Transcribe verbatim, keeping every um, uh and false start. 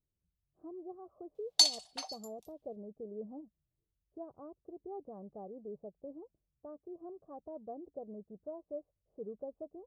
हम यहाँ खुशी से आपकी सहायता करने के लिए हैं। क्या आप कृपया जानकारी दे सकते हैं ताकि हम खाता बंद करने की प्रोसेस शुरू कर सकें?